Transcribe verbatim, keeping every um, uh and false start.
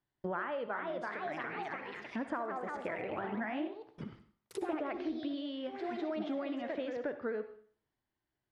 live on Instagram. That's always the scary one, right? That could be joining a Facebook group